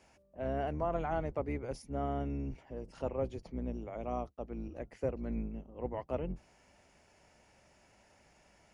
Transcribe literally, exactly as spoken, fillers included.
أنمار العاني طبيب أسنان، تخرجت من العراق قبل أكثر من ربع قرن.